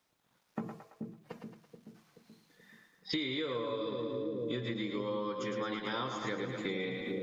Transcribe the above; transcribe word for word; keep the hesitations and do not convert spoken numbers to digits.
Sì, io, io ti dico Germania e Austria perché